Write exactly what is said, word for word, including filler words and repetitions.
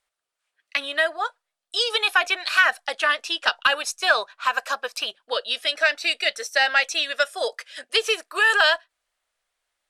And you know what? Even if I didn't have a giant teacup, I would still have a cup of tea. What, you think I'm too good to stir my tea with a fork? This is Grilla!